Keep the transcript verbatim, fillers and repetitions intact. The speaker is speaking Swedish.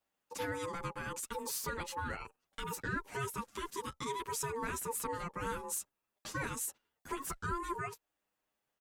Three leather bags, and so much more. And it's all priced at fifty to eighty percent less than similar brands. Plus, Quint's only worth